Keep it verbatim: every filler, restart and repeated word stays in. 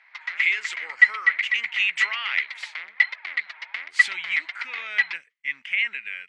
his or her kinky drives. So you could, in Canada at